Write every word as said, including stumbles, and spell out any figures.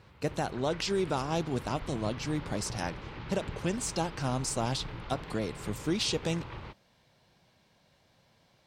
Get that luxury vibe without the luxury price tag. Hit up quince dot com slash upgrade for free shipping.